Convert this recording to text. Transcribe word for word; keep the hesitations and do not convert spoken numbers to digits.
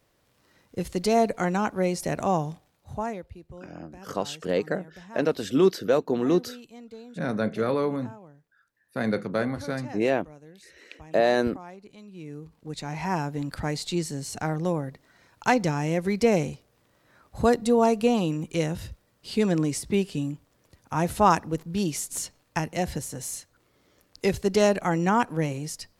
If the dead are not raised at all, why are people uh, gastspreker. En dat is Loet. Welkom, Loet. Ja, dankjewel, Owen. Fijn dat ik erbij mag zijn. Ja. En pride in you, which I have in Christ Jesus our Lord. I die every day. What do I gain if, humanly speaking, I fought with beasts at Ephesus? If the dead are not raised,